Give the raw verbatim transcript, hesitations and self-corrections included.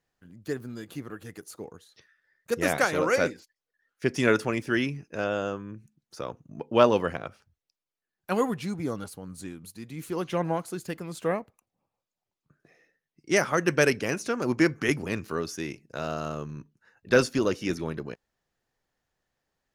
given the keep it or kick it scores. Get yeah, this guy so a raise. fifteen out of twenty-three. Um, so well over half. And where would you be on this one, Zoobs? Do you feel like John Moxley's taking the strap? Yeah, hard to bet against him. It would be a big win for O C. Um, it does feel like he is going to win.